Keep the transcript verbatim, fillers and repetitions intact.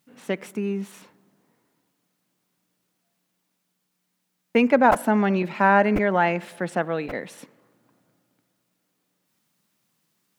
sixties. Think about someone you've had in your life for several years.